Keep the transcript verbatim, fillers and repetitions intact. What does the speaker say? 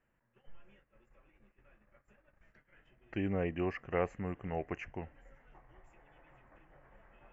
ты найдешь красную кнопочку